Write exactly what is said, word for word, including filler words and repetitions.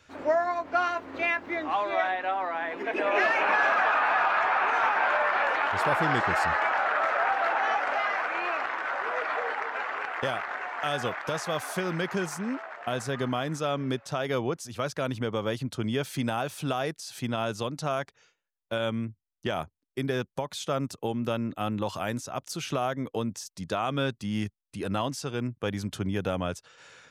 World Golf Championship. All right, all right. We know. Das war Phil Mickelson. Ja, also, das war Phil Mickelson, als er gemeinsam mit Tiger Woods, ich weiß gar nicht mehr bei welchem Turnier, Finalflight, Finalsonntag, ähm, ja, in der Box stand, um dann an Loch eins abzuschlagen. Und die Dame, die, die Announcerin bei diesem Turnier damals,